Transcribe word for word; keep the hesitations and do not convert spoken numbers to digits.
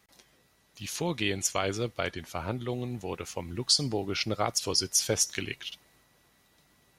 Die Vorgehensweise bei den Verhandlungen wurde vom luxemburgischen Ratsvorsitz festgelegt.